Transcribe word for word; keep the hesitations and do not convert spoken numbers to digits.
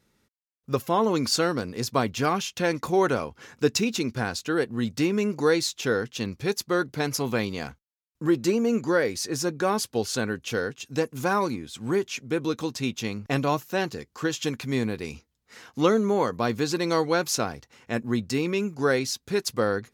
The following sermon is by Josh Tancordo, the teaching pastor at Redeeming Grace Church in Pittsburgh, Pennsylvania. Redeeming Grace is a gospel-centered church that values rich biblical teaching and authentic Christian community. Learn more by visiting our website at redeeming grace pittsburgh